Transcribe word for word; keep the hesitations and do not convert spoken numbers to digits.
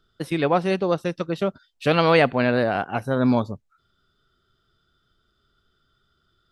decirle, voy a hacer esto, voy a hacer esto que yo, yo no me voy a poner a, a hacer de mozo.